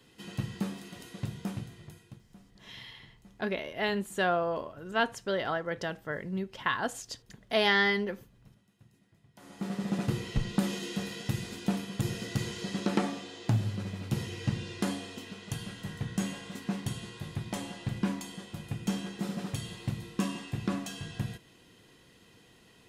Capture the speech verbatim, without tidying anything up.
Okay, and so that's really all I wrote down for new cast. And